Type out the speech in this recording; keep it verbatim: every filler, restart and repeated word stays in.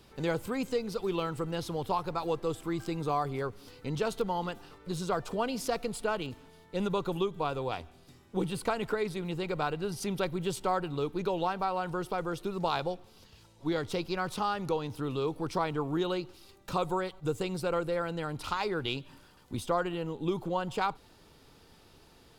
And there are three things that we learn from this, and we'll talk about what those three things are here in just a moment. This is our twenty-second study in the book of Luke, by the way, which is kind of crazy when you think about it. It doesn't seem like we just started Luke. We go line by line, verse by verse through the Bible. We are taking our time going through Luke. We're trying to really cover it, the things that are there in their entirety. We started in Luke one chapter.